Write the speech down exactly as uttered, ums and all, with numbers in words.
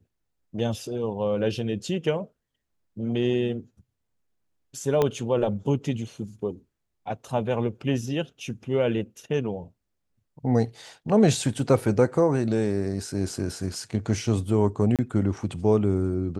bien sûr, euh, la génétique, hein, mais c'est là où tu vois la beauté du football. À travers le plaisir, tu peux aller très loin. Oui, non, mais je suis tout à fait d'accord. Il est, c'est, c'est, c'est c'est quelque chose de reconnu que le football, euh,